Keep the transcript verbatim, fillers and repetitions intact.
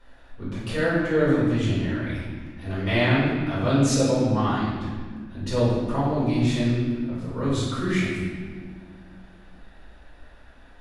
with the character of a visionary and a man of unsettled mind until the promulgation of the Rosicrucian.